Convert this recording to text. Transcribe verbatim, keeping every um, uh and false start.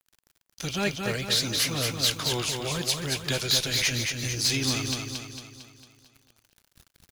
The dike breaks and floods caused widespread devastation in Zeeland.